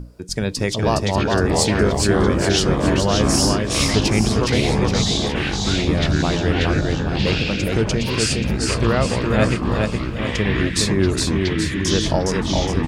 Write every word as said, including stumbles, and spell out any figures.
It's going to take a lot longer to go through and actually analyze the changes we're making and the uh, migrate and make a bunch of code changes throughout. And I think, and I think the opportunity to to visit all of it, all of it,